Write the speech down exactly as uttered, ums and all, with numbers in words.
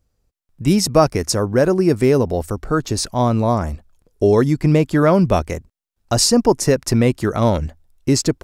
These buckets are readily available for purchase online, or you can make your own bucket. A simple tip to make your own is to